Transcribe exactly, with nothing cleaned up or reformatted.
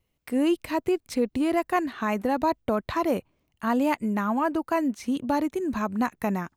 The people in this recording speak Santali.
ᱠᱟᱹᱭ ᱠᱷᱟᱹᱛᱤᱨ ᱪᱷᱟᱹᱴᱭᱟᱹᱨ ᱟᱠᱟᱱ ᱦᱟᱭᱫᱨᱟᱵᱟᱫ ᱴᱚᱴᱷᱟ ᱨᱮ ᱟᱞᱮᱭᱟᱜ ᱱᱟᱶᱟ ᱫᱳᱠᱟᱱ ᱡᱷᱤᱡ ᱵᱟᱨᱮᱛᱤᱧ ᱵᱷᱟᱵᱽᱱᱟᱜ ᱠᱟᱱᱟ ᱾